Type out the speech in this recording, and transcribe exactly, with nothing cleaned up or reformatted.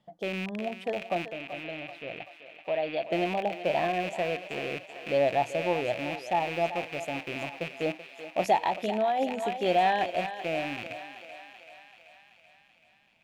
Aquí hay mucho descontento en Venezuela. Por allá tenemos la esperanza de que de verdad ese gobierno salga porque sentimos que, es que, o sea, aquí no hay ni siquiera este,